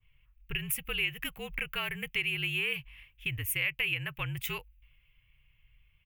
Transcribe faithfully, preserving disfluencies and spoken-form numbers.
Principal எதுக்கு கூப்பிட்டிருக்காருன்னு தெரியலையே. இந்த சேட்டை என்ன பண்ணுச்சோ?